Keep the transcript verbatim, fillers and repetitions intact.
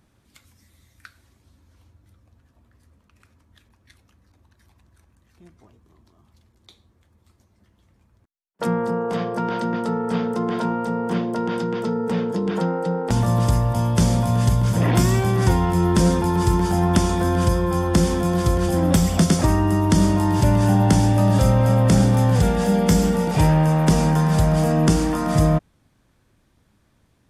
Cái quậy bờ bờ.